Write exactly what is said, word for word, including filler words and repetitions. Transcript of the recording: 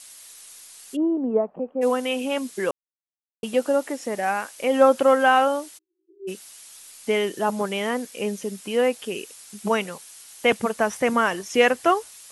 Y mira que qué buen ejemplo. Y yo creo que será el otro lado de, de la moneda en, en sentido de que, bueno, te portaste mal, ¿cierto?